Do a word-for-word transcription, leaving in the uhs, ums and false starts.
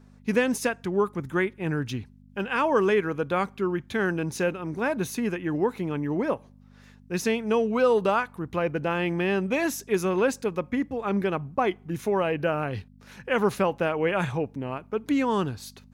He then set to work with great energy. An hour later, the doctor returned and said, "I'm glad to see that you're working on your will." "This ain't no will, Doc," replied the dying man. "This is a list of the people I'm going to bite before I die." Ever felt that way? I hope not, but be honest.